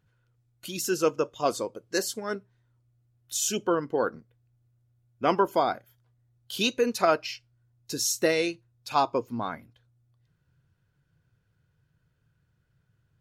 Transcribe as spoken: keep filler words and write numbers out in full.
pieces of the puzzle, but this one, super important. Number five, keep in touch to stay top of mind.